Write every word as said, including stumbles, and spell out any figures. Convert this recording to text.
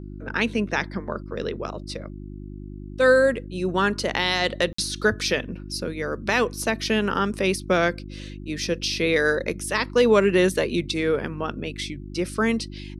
I think that can work really well too. Third, you want to add a description. So your About section on Facebook, you should share exactly what it is that you do and what makes you different